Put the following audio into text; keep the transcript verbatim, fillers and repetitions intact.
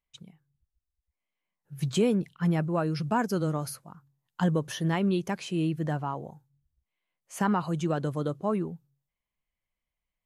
W dzień Ania była już bardzo dorosła, albo przynajmniej tak się jej wydawało. Sama chodziła do wodopoju